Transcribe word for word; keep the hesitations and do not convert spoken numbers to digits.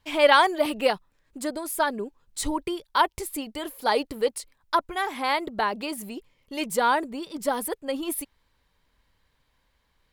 ਹੈਰਾਨ ਰਹਿ ਗਿਆ ਜਦੋਂ ਸਾਨੂੰ ਛੋਟੀ ਅੱਠ ਸੀਟਰ ਫ਼ਲਾਈਟ ਵਿੱਚ ਆਪਣਾ ਹੈਂਡ ਬੈਗੇਜ ਵੀ ਲਿਜਾਣ ਦੀ ਇਜਾਜ਼ਤ ਨਹੀਂ ਸੀ।